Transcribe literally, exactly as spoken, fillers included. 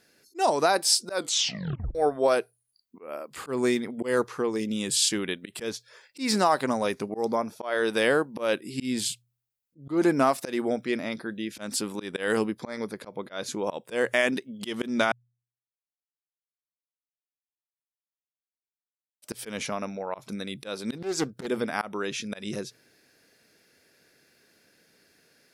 No, that's that's more what uh, Perlini, where Perlini is suited, because he's not going to light the world on fire there, but he's good enough that he won't be an anchor defensively there. He'll be playing with a couple guys who will help there, and given that to finish on him more often than he does, and it is a bit of an aberration that he has